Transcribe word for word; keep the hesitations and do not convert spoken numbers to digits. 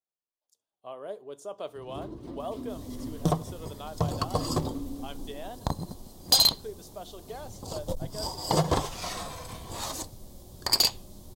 All right, what's up, everyone? Welcome to an episode of the nine by nine. I'm Dan, technically the special guest, but I guess it's